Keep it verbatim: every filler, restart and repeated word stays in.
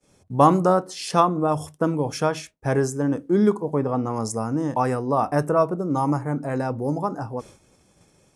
Bamdod, shom va xuftamga o'xshash farzlarni o'nlik o'qiydigan namozlarni ayollar atrofida nomahram erlar bo'lmagan ahvol